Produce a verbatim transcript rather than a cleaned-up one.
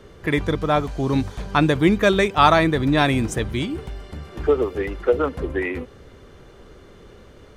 கிடைத்திருப்பதாக கூறும் அந்த விண்கல்லை ஆராய்ந்த விஞ்ஞானியின் செவ்வி